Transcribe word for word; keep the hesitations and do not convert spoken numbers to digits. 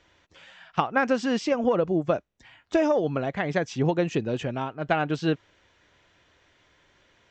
好，那这是现货的部分。最后我们来看一下期货跟选择权啦、啊，那当然就是